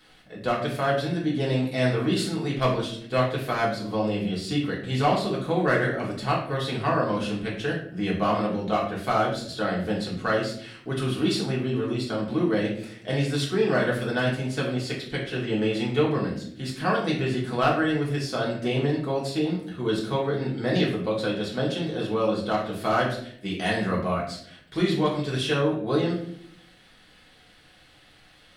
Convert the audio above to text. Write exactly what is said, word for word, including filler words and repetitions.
Doctor Farb's In the Beginning and the recently published Doctor Farb's Volnavia's Secret. He's also the co-writer of the top-grossing horror motion picture, The Abominable Doctor Farbs, starring Vincent Price, which was recently re-released on Blu-ray, and he's the screenwriter for the nineteen seventy-six picture The Amazing Dobermans. He's currently busy collaborating with his son, Damon Goldstein, who has co-written many of the books I just mentioned, as well as Doctor Farb's The Androbots. Please welcome to the show, William